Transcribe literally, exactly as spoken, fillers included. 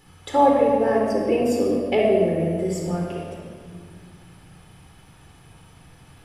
Tawdry bags are being sold everywhere in this market.